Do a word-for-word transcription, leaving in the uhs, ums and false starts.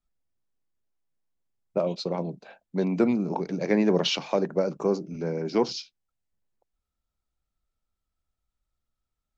لا هو بصراحه ممتع. من ضمن الاغاني اللي برشحها لك بقى لجورج،